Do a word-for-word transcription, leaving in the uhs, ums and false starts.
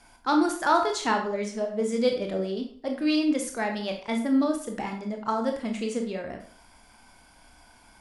Almost all the travelers who have visited Italy agree in describing it as the most abandoned of all the countries of Europe.